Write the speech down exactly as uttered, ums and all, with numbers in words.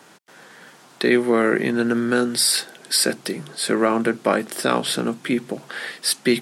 They were in an immense setting, surrounded by thousands of people, speaking